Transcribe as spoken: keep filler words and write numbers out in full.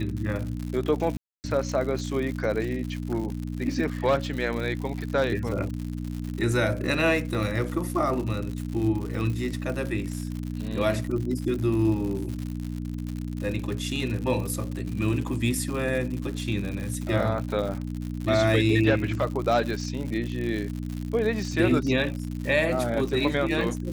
Já. Eu tô com essa saga sua aí, cara, e tipo, tem que ser forte mesmo, né? E como que tá aí, Exato. mano? Exato. É, não, então, é o que eu falo, mano. Tipo, é um dia de cada vez. Hum. Eu acho que o vício do... da nicotina... Bom, eu só tenho... meu único vício é nicotina, né? Cigarro. Ah, tá. Mas... Isso foi desde época de faculdade, assim, desde... Foi desde cedo, desde assim? Antes. É, ah, tipo, é, desde comentou. antes da